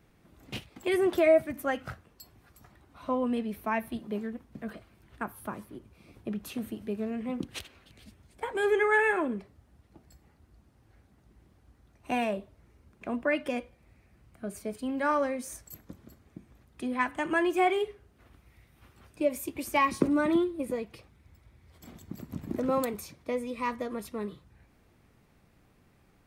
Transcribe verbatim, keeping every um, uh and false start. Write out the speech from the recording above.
He doesn't care if it's like, oh, maybe five feet bigger. Okay, not five feet. Maybe two feet bigger than him. Stop moving around. Hey, don't break it. That was fifteen dollars. Do you have that money, Teddy? Do you have a secret stash of money? He's like, the moment, does he have that much money?